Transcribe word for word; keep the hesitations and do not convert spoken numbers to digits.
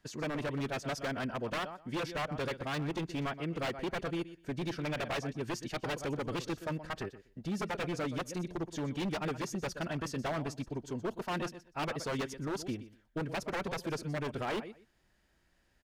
bist oder noch nicht abonniert hast, lass gerne ein Abo da. Wir starten direkt rein mit dem Thema M drei P-Batterie. Für die, die schon länger dabei sind, ihr wisst, ich habe bereits darüber berichtet von Cuttle. Diese Batterie soll jetzt in die Produktion gehen. Wir alle wissen, das kann ein bisschen dauern, bis die Produktion hochgefahren ist, aber es soll jetzt losgehen. Und was bedeutet das für das Model drei?